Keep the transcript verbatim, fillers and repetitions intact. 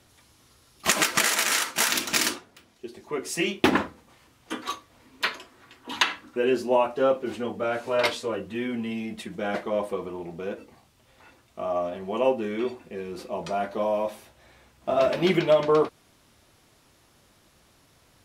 Just a quick seat. That is locked up, there's no backlash, so I do need to back off of it a little bit. Uh, and what I'll do is I'll back off uh, an even number.